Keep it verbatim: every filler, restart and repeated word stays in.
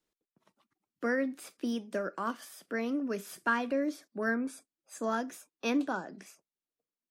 Birds feed their offspring with spiders, worms, slugs, and bugs.